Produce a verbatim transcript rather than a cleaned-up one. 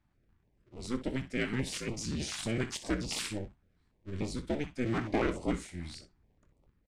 Les autorités russes exigent son extradition, mais les autorités moldave refusent.